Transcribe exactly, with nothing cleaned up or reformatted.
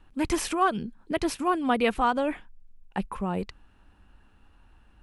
"Let us run! Let us run, my dear father!" I cried.